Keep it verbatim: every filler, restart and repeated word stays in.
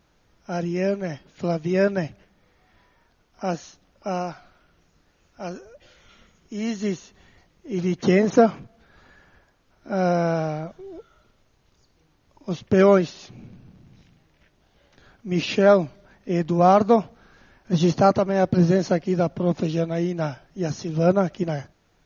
Ariane, Flaviane, as, a, a Isis e Vicenza, a, os peões Michel e Eduardo, registrar também a presença aqui da prof. Janaína e a Silvana, aqui na